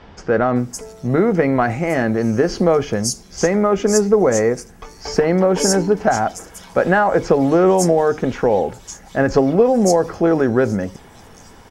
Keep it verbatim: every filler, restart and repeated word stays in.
that I'm moving my hand in this motion, same motion as the wave, same motion as the tap, but now it's a little more controlled and it's a little more clearly rhythmic.